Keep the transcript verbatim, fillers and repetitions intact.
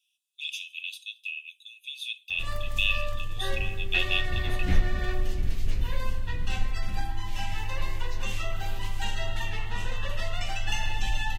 Il giovane ascoltava con viso intento e alto, mostrando ben atto di faccia.